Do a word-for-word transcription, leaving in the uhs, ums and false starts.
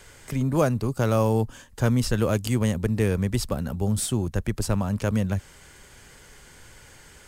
Kerinduan tu, kalau kami selalu argue banyak benda, maybe sebab anak bongsu, tapi persamaan kami adalah